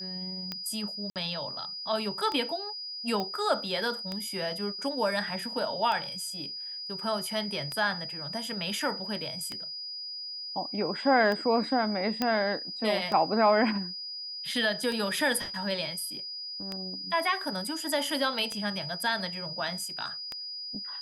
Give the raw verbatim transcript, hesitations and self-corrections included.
嗯，几乎没有了。哦，有个别公，有个别的同学，就是中国人，还是会偶尔联系，就朋友圈点赞的这种，但是没事儿不会联系的。哦，有事儿说事儿，没事儿就对，找不着人。是的，就有事儿才会联系。嗯，大家可能就是在社交媒体上点个赞的这种关系吧。